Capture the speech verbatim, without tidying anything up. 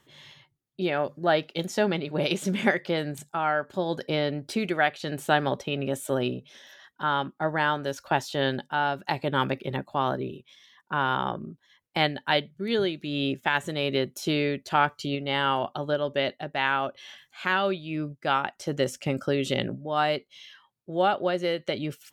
you know, like in so many ways, Americans are pulled in two directions simultaneously um, around this question of economic inequality. Um, and I'd really be fascinated to talk to you now a little bit about how you got to this conclusion. What What was it that you